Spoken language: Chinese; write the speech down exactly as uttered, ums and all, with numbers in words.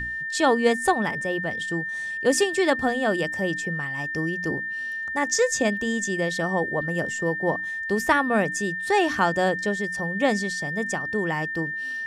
旧约纵览这一本书，有兴趣的朋友也可以去买来读一读。那之前第一集的时候我们有说过，读撒母耳记最好的就是从认识神的角度来读，